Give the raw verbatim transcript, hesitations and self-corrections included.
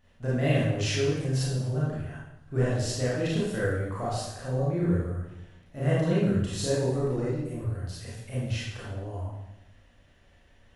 The man was Shirley Vincent of Olympia, who had established a ferry across the Columbia River and had lingered to set over belated immigrants if any should come along.